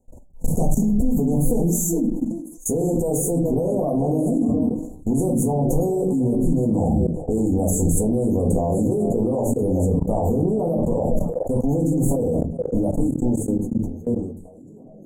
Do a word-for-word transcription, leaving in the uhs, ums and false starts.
Qu'a-t-il pu venir faire ici? C'est assez clair à mon avis. Vous êtes entré inopinément, et il a soupçonné votre arrivée que lorsque vous êtes parvenu à la porte. Que pouvait-il faire? Il a pris tout ce qui pouvait.